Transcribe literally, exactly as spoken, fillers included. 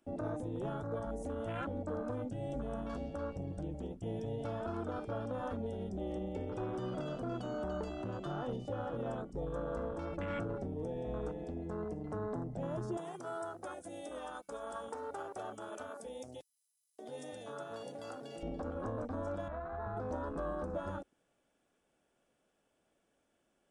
kazi yako si ya mtu mwingine, jifikiria unafanya nini na maisha yako wewe. Heshimu kazi yako, hata marafiki